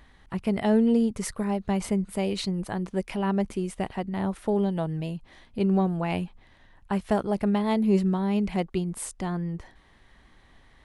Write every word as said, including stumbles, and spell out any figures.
I can only describe my sensations under the calamities that had now fallen on me in one way. I felt like a man whose mind had been stunned.